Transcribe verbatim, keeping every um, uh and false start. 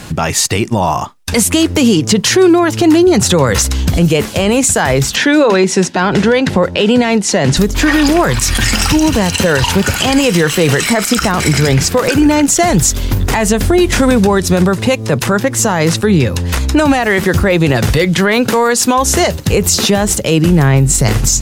by state law. Escape the heat to True North convenience stores and get any size True Oasis fountain drink for eighty-nine cents with True Rewards. Cool that thirst with any of your favorite Pepsi fountain drinks for eighty-nine cents. As a free True Rewards member, pick the perfect size for you. No matter if you're craving a big drink or a small sip, it's just eighty-nine cents.